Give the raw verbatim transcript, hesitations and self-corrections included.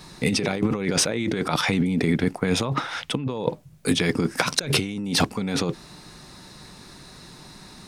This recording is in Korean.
이제 라이브러리가 쌓이기도 했고 아카이빙이 되기도 했고 해서 좀 더 이제 그 각자 개인이 접근해서